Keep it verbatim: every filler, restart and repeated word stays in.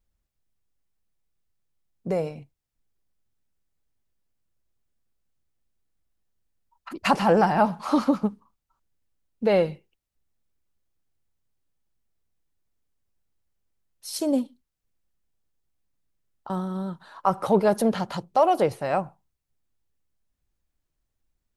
네. 다 달라요? 네. 시내. 아, 아, 거기가 좀 다, 다 떨어져 있어요.